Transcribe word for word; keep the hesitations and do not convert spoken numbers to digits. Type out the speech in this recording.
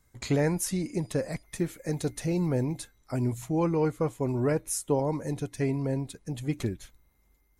Clancy Interactive Entertainment, einem Vorläufer von Red Storm Entertainment, entwickelt.